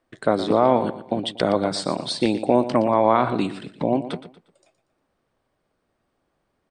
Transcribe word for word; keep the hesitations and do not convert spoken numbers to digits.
casual, ponto de interrogação, se encontram ao ar livre, ponto.